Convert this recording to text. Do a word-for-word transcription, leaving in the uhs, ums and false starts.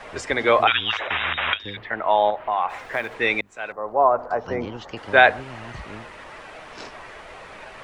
I'm just gonna go uh, turn all off kind of thing inside of our wallet. I think that